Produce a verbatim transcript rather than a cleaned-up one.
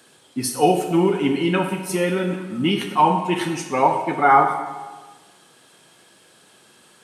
ist oft nur im inoffiziellen, nicht amtlichen Sprachgebrauch